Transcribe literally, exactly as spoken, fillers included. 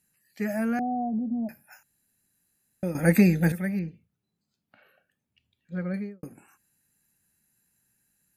Jalan gini. Oh, lagi, masuk lagi. Masuk lagi.